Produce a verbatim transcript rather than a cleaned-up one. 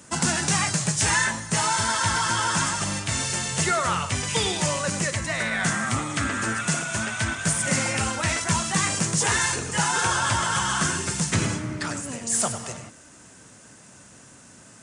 Open that chapter. You're a fool if you dare. Stay away from that chapter. 'Cause there's something